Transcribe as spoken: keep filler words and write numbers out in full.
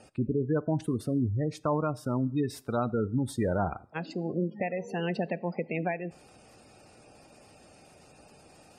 que prevê a construção e restauração de estradas no Ceará. Acho interessante, até porque tem várias